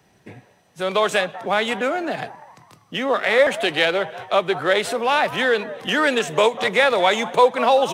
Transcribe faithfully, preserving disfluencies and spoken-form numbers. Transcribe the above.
So the Lord said, why are you doing that? You are heirs together of the grace of life. You're in, you're in this boat together. Why are you poking holes